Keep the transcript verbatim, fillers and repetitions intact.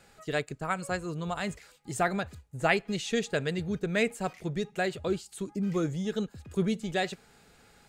direkt getan. Das heißt also Nummer eins, ich sage mal, seid nicht schüchtern. Wenn ihr gute Mates habt, probiert gleich euch zu involvieren, probiert die gleiche